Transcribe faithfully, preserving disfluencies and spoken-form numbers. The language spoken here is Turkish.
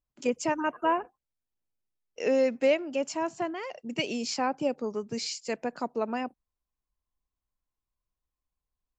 Geçen hatta e, benim geçen sene bir de inşaat yapıldı. Dış cephe kaplama yap.